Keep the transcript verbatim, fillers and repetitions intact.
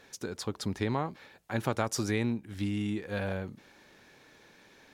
Zurück zum Thema. Einfach da zu sehen, wie äh,